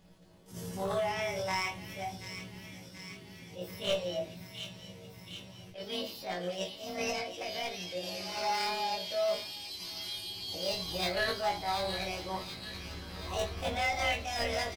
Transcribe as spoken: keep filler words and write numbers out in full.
पूरा रिलैक्स, इसीलिए क्योंकि समिति में अगर देना है तो ये जरूर बताओ मेरे को। इतना तो डेवलप